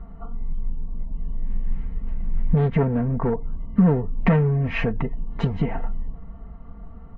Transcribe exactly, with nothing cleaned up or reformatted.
你就能够入真实的境界了。